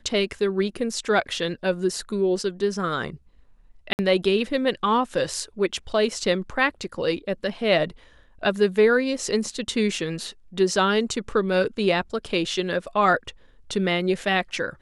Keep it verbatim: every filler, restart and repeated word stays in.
take the reconstruction of the schools of design, and they gave him an office which placed him practically at the head of the various institutions designed to promote the application of art to manufacture.